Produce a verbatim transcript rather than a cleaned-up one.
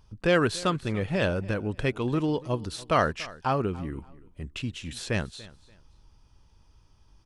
There is something ahead that will take a little of the starch out of you and teach you sense.